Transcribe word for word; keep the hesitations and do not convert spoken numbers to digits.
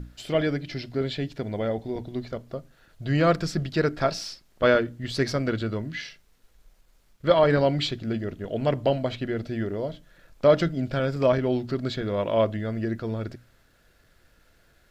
Avustralya'daki çocukların şey kitabında, bayağı okul okuduğu kitapta. Dünya haritası bir kere ters. Bayağı yüz seksen derece dönmüş. Ve aynalanmış şekilde görünüyor. Onlar bambaşka bir haritayı görüyorlar. Daha çok internete dahil olduklarında şey diyorlar. Aa, dünyanın geri kalan haritası.